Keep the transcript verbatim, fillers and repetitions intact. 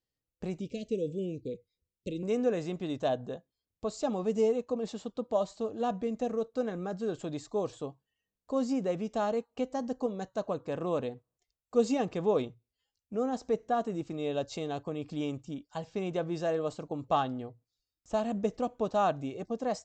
Praticatelo ovunque. Prendendo l'esempio di Ted, possiamo vedere come il suo sottoposto l'abbia interrotto nel mezzo del suo discorso, così da evitare che Ted commetta qualche errore. Così anche voi. Non aspettate di finire la cena con i clienti al fine di avvisare il vostro compagno. Sarebbe troppo tardi e potreste